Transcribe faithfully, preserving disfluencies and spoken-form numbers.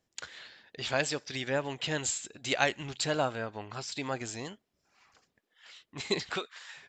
Ich weiß nicht, ob du die Werbung kennst, die alten Nutella-Werbung. Hast du die mal gesehen? Gu-